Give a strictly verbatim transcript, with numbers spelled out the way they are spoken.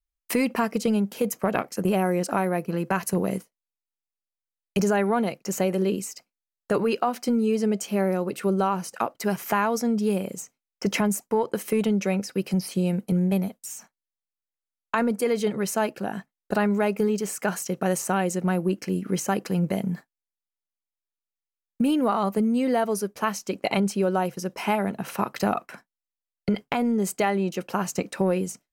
Food packaging and kids' products are the areas I regularly battle with. It is ironic, to say the least, that we often use a material which will last up to a thousand years to transport the food and drinks we consume in minutes. I'm a diligent recycler, but I'm regularly disgusted by the size of my weekly recycling bin. Meanwhile, the new levels of plastic that enter your life as a parent are fucked up. An endless deluge of plastic toys,